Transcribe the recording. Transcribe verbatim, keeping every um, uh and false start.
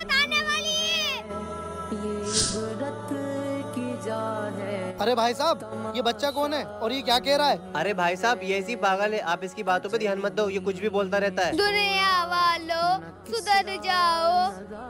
आने वाली है। अरे भाई साहब, ये बच्चा कौन है और ये क्या कह रहा है? अरे भाई साहब, ये ऐसी पागल है, आप इसकी बातों पे ध्यान मत दो, ये कुछ भी बोलता रहता है। दुनिया वालों सुधर जाओ,